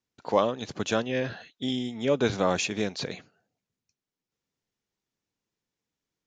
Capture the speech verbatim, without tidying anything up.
Kła niespodzianie i nie odezwała się więcej.